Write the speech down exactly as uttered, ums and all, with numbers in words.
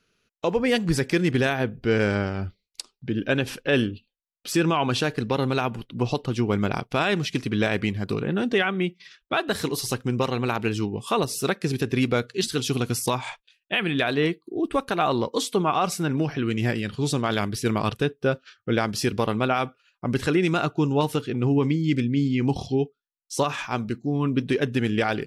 أوباميانج بيذكرني بلاعب بالان اف ال بصير معه مشاكل برا الملعب وبحطها جوا الملعب. فهاي مشكلتي باللاعبين هدول، انه انت يا عمي بعد دخل قصصك من برا الملعب لجوا، خلص ركز بتدريبك، اشتغل شغلك الصح، اعمل اللي عليك وتوكل على الله. قصته مع أرسنال مو حلوة نهائيا، خصوصا مع اللي عم بيصير مع أرتيتا واللي عم بيصير برا الملعب، عم بتخليني ما أكون واثق إنه هو مية بالمية مخه صح، عم بيكون بده يقدم اللي عليه.